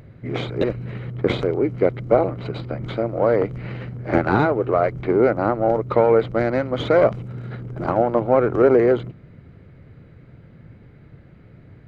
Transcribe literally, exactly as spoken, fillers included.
You see, just say, we've got to balance this thing some way, and I would like to, and I want to call this man in myself, and I want to know what it really is.